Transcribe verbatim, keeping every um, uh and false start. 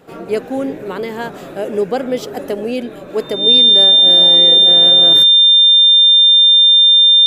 يكون معناها نبرمج التمويل والتمويل